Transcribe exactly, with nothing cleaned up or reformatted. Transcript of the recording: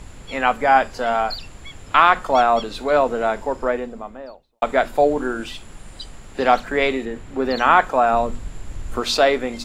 And I've got uh, iCloud as well that I incorporate into my mail. I've got folders that I've created within iCloud for saving